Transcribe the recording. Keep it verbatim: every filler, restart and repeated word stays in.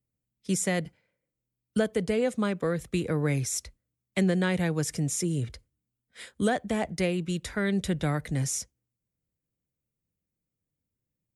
He said, "Let the day of my birth be erased, and the night I was conceived. Let that day be turned to darkness."